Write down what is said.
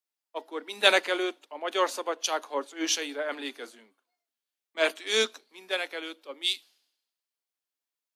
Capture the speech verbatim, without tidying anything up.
akkor mindenekelőtt a magyar szabadságharc őseire emlékezünk. Mert ők mindenekelőtt a mi